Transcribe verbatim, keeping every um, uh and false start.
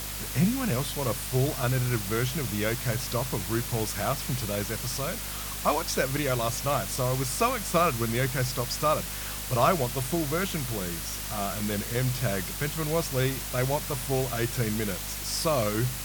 Does anyone else want a full unedited version of the OK Stop of RuPaul's House from today's episode? I watched that video last night, so I was so excited when the OK Stop started. But I want the full version, please. Uh, and then M tagged Benjamin Wasley, they want the full eighteen minutes. So